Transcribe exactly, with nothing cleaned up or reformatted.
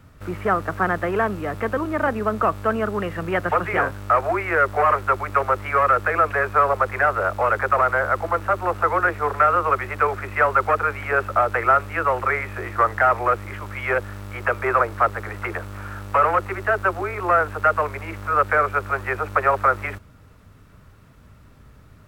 Oficial que fan a Tailàndia. Catalunya Ràdio, Bangkok. Toni Arbonés, enviat especial. Bon dia. Avui, a quarts de vuit del matí, hora tailandesa, a la matinada, hora catalana, ha començat la segona jornada de la visita oficial de quatre dies a Tailàndia dels reis Joan Carles i Sofia i també de la infanta Cristina. Però l'activitat d'avui l'ha encetat el ministre d'Afers Estrangers espanyol Francisco